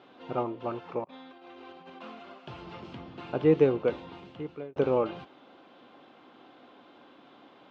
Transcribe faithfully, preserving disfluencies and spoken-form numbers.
around one crore. Ajay Devgan, he played the role.